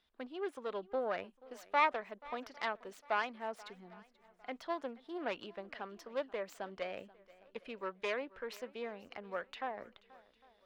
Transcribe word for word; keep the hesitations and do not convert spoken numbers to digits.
When he was a little boy, his father had pointed out this fine house to him, and told him he might even come to live there some day, if he were very persevering and worked hard.